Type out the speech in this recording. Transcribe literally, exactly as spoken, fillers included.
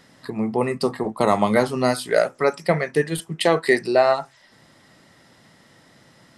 que muy bonito, que Bucaramanga es una ciudad, prácticamente yo he escuchado que es la